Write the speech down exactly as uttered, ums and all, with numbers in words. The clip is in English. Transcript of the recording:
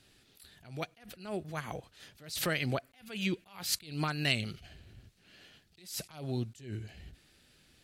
And whatever, no, wow. Verse thirteen, whatever you ask in my name, this I will do,